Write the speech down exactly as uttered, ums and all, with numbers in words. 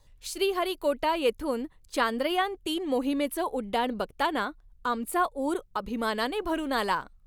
श्रीहरिकोटा येथून चांद्रयान तीन मोहिमेचं उड्डाण बघताना आमचा ऊर अभिमानाने भरून आला.